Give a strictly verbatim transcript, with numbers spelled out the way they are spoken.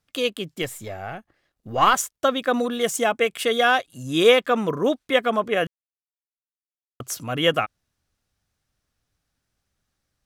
Cake इत्यस्य वास्तविकमूल्यस्य अपेक्षया एकं रूप्यकमपि अधिकम् आसीत्। तत् स्मर्यताम्।